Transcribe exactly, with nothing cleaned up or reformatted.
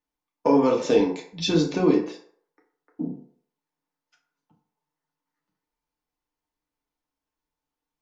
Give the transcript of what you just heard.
overthink. Just do it.